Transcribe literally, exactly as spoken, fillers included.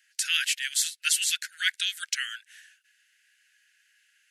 touched. It was, this was a correct overturn.